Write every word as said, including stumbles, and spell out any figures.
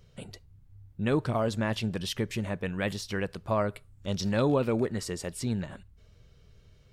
No cars matching the description had been registered at the park, and no other witnesses had seen them.